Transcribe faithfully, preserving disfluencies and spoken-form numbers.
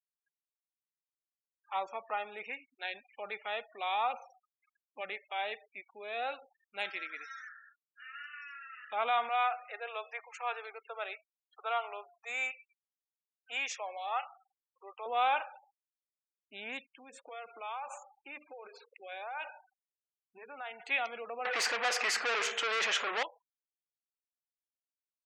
Alpha prime लिखी forty five plus forty five इकुয়াল ninety degree. তাহলে আমরা এদের লব্ধি খুব সহজে বের করতে পারি। সুতরাং লব্ধি ই সমান রুট ওভার ই two square plus E four square, যেহেতু নাইনটি আমি রুট ওভার স্কয়ার প্লাস কি স্কয়ার স্কয়ার শেষ করব,